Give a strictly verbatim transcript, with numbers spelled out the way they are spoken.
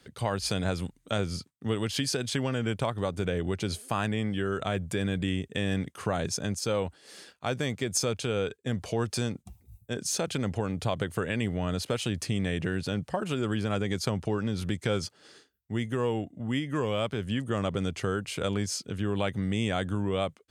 Carson has, has what she said she wanted to talk about today, which is finding your identity in Christ. And so I think it's such a important It's such an important topic for anyone, especially teenagers. And partially the reason I think it's so important is because we grow we grow up, if you've grown up in the church, at least if you were like me, I grew up